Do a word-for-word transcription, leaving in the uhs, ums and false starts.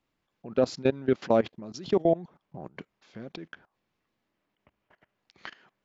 Und das nennen wir vielleicht mal Sicherung und fertig.